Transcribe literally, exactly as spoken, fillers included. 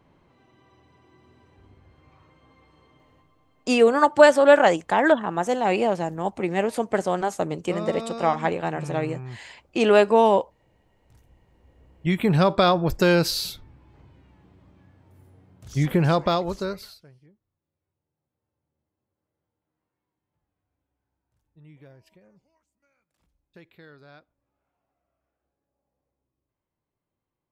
Y uno no puede solo erradicarlos jamás en la vida, o sea, no, primero son personas, también tienen derecho a trabajar y a ganarse la vida. Y luego... You can help out with this. You can help out with this. Thank you. And you guys can take care of that.